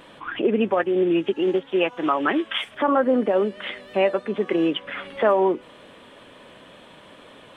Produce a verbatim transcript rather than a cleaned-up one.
everybody in the music industry at the moment. Some of them don't have a piece of bread. So